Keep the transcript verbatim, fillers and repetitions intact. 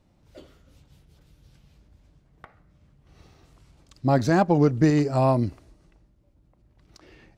My example would be um,